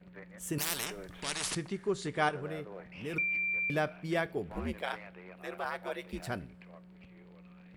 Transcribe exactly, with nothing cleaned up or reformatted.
सिन्हाले परिस्थितिको शिकार हुने निर्दयी पियाको भूमिका निर्वाह गरेकी छन्।